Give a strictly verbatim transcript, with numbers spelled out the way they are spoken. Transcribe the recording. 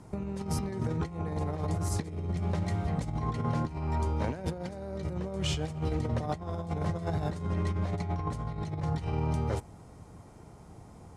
Knew the meaning of the sea. I never held emotion in the palm of my hand.